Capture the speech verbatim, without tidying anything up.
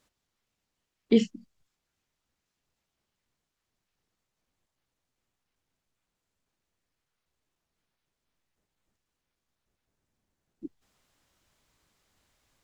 E,